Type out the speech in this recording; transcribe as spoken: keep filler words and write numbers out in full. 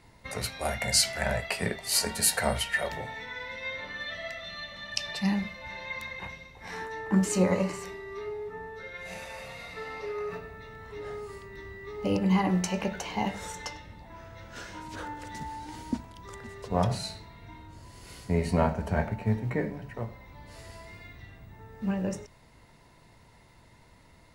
Those black and Hispanic kids, they just cause trouble. Jim, I'm serious. They even had him take a test. Plus, he's not the type of kid to get into trouble. One of those